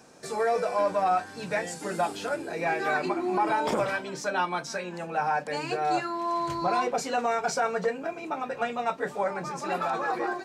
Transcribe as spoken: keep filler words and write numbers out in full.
World of uh, Events Production. Ayan, uh, maraming maraming salamat sa inyong lahat. And, uh, thank you! Marami pa sila mga kasama dyan. May mga, may mga performances silang gagawin.